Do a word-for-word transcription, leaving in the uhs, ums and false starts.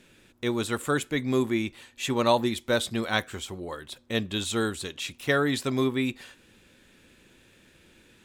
It was her first big movie. She won all these Best New Actress awards and deserves it. She carries the movie.